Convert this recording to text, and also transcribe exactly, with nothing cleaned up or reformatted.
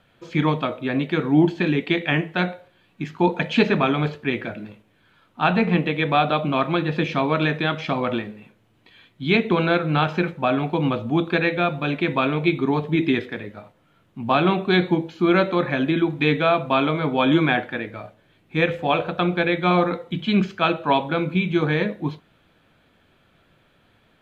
सिरों तक यानी कि रूट से लेके एंड तक इसको अच्छे से बालों में स्प्रे कर लें। आधे घंटे के बाद आप नॉर्मल जैसे शॉवर लेते हैं आप शॉवर ले लें। ये टोनर ना सिर्फ बालों को मजबूत करेगा बल्कि बालों की ग्रोथ भी तेज करेगा, बालों को एक खूबसूरत और हेल्दी लुक देगा, बालों में वॉल्यूम ऐड करेगा, हेयर फॉल खत्म करेगा और इचिंग स्कैल्प प्रॉब्लम भी जो है उस